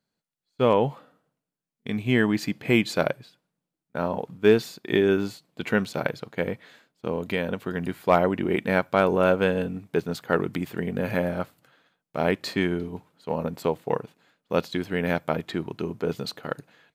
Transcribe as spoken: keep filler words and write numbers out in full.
So in here we see page size. Now this is the trim size, okay? So again, if we're going to do flyer, we do eight and a half by eleven. Business card would be three and a half by two, so on and so forth. So let's do three and a half by two. We'll do a business card.